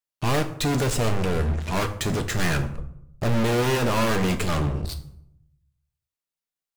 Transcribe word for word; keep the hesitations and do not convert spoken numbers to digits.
Hark to the thunder, hark to the tramp, a myriad army comes.